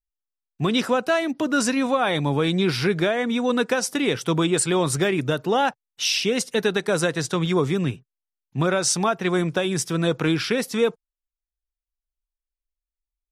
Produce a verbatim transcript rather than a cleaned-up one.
Мы не хватаем подозреваемого и не сжигаем его на костре, чтобы, если он сгорит дотла, счесть это доказательством его вины. Мы рассматриваем таинственное происшествие